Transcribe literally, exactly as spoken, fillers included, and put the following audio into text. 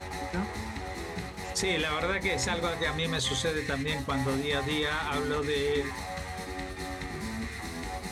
¿no? Sí, la verdad que es algo que a mí me sucede también cuando día a día hablo de